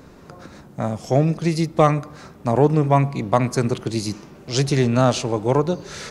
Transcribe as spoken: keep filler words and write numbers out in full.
Home Кредит Банк, Народный банк и Банк Центр Кредит. Жители нашего города